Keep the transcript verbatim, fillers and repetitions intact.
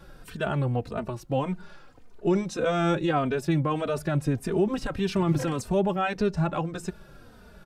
viele andere Mobs einfach spawnen. Und äh, ja, und deswegen bauen wir das Ganze jetzt hier oben. Ich habe hier schon mal ein bisschen was vorbereitet, hat auch ein bisschen